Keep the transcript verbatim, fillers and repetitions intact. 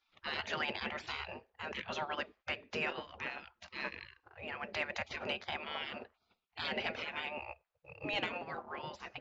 uh, Gillian Anderson, and that was a really big deal about, uh, you know, when David Duchovny came on, and him having, you know, more roles. I think